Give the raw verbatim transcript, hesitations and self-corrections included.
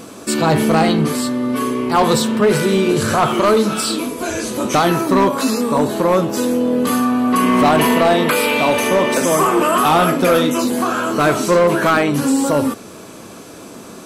Sky Vriend, Elvis Presley, Sky Vriend, Don Froks, Dal Front, Sky Vriend, Dal Froks, Android, Dal Front, Kind,